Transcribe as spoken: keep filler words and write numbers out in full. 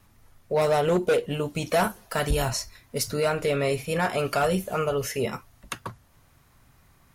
Guadalupe Lupita Carías, estudiante de medicina en Cádiz, Andalucía.